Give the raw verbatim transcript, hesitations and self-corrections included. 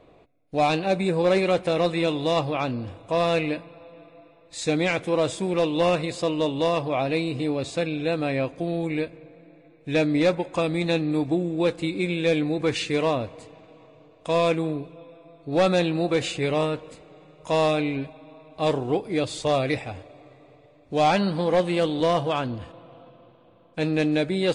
وعن أبي هريرة رضي الله عنه قال: سمعت رسول الله صلى الله عليه وسلم يقول: لم يبق من النبوة إلا المبشرات. قالوا: وما المبشرات؟ قال: الرؤيا الصالحة. وعنه رضي الله عنه أن النبي